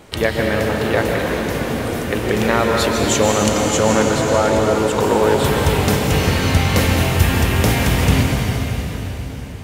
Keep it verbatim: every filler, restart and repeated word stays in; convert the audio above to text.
Maquillaje, menos maquillaje. El peinado, si funciona, no funciona, el vestuario, los colores.